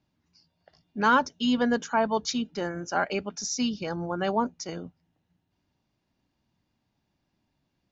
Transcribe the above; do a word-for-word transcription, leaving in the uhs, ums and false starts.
Not even the tribal chieftains are able to see him when they want to.